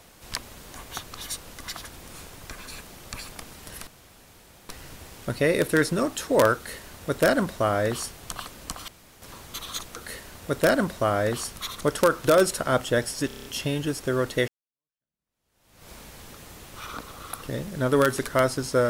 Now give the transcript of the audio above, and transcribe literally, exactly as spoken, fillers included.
Okay, if there's no torque, what that implies, what that implies, what torque does to objects is it changes their rotation. Okay, in other words, it causes a